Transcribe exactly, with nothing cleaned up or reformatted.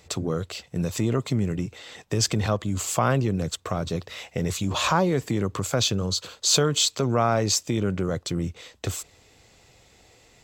to work in the theater community. This can help you find your next project. And if you hire theater professionals, search the Rise Theater Directory to